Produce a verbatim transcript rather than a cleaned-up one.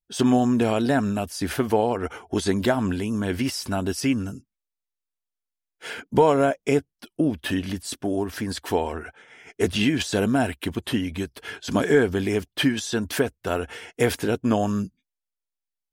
som om det har lämnats i förvar hos en gamling med vissnande sinnen. Bara ett otydligt spår finns kvar, ett ljusare märke på tyget som har överlevt tusen tvättar efter att någon